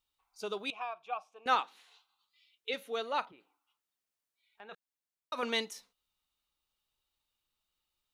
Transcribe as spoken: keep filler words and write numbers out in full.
so that we have just enough, if we're lucky. And the government